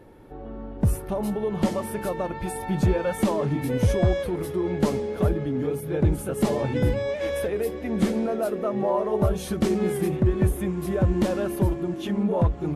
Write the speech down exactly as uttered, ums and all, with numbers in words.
İstanbul'un havası kadar pis bir ciğere sahibim. Şu oturduğum bank kalbin, gözlerimse sahibim. Seyrettim cümlelerden var olan şu denizi. Delisin diyenlere sordum kim bu aklın